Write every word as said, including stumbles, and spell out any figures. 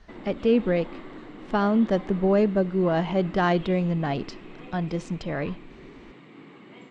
at daybreak, found that the boy Bagua had died during the night on dysentery.